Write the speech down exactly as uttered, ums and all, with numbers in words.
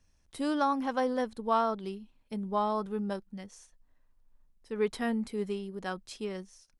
Too long have I lived wildly, in wild remoteness, to return to thee without tears.